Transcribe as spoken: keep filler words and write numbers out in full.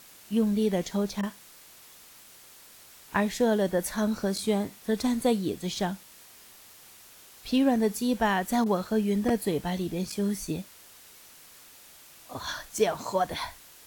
用力地抽插，而射了的苍和轩则站在椅子上，疲软的鸡巴在我和云的嘴巴里边休息。哦，贱货的，